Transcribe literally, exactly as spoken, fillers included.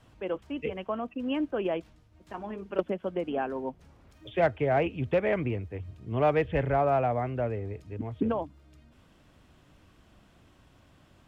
pero sí, sí tiene conocimiento y hay, estamos en procesos de diálogo. O sea que hay, y usted ve ambiente, no la ve cerrada a la banda de, de, de no hacer. No.